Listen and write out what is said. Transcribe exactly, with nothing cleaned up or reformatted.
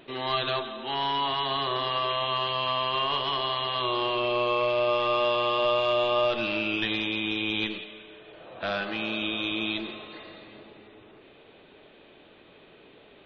ولا الضالين آمين.